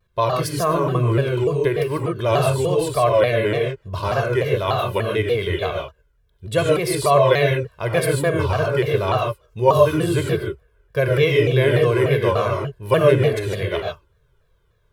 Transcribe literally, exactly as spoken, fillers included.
پاکستان منگل کو TET would Glasgow Scott land میں بھارت کے خلاف ون ڈے کھیلے گا، جبکہ اسکاٹ لینڈ اگست میں بھارت کے خلاف مؤخر ذکر کر کے انگلینڈ دورے کے دوران ون ڈے میچ کھیلے گا۔